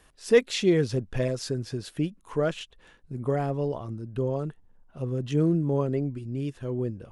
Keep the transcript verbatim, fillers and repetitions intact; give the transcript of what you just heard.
Six years had passed since his feet crushed the gravel on the dawn of a June morning beneath her window.